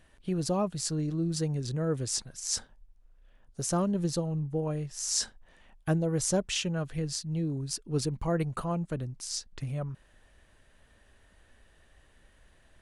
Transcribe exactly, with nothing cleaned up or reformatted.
He was obviously losing his nervousness. The sound of his own voice and the reception of his news was imparting confidence to him.